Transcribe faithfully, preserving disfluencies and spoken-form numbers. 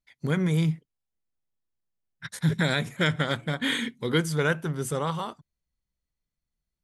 المهم ايه. ما كنتش مرتب بصراحة.